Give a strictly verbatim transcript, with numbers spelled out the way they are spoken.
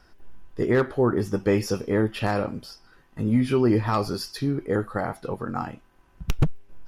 The airport is the base of Air Chatham's and usually houses two aircraft overnight.